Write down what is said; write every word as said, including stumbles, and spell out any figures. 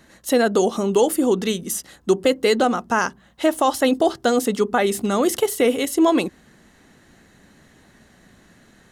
Senador Randolfo Rodrigues, do P T do Amapá, reforça a importância de o país não esquecer esse momento.